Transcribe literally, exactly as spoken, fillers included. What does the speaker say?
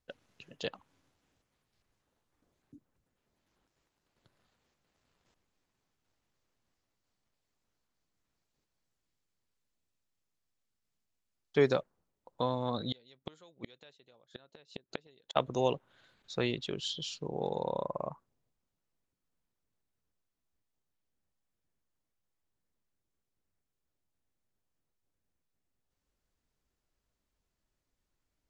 就是这样。对的，嗯，也也不是说五月代谢掉吧，实际上代谢代谢也差不多了，所以就是说，